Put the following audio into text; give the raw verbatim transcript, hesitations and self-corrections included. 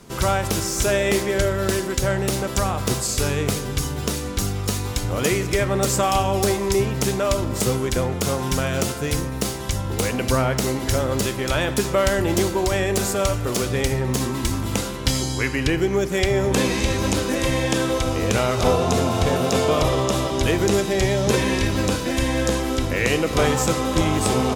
Christ the Savior is returning, the prophets say. Well, he's given us all we need to know, so we don't come as a thief. When the bridegroom comes, if your lamp is burning, you'll go in to supper with him. We'll be living with him, living with him in our home in heaven above. Living with him, living with him in the place of peace and